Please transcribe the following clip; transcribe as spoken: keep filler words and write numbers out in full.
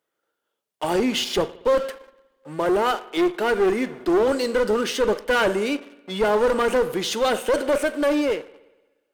आई शपथ, मला एका वेळी दोन इंद्रधनुष्य बघता आली यावर माझा विश्वासच बसत नाहीये.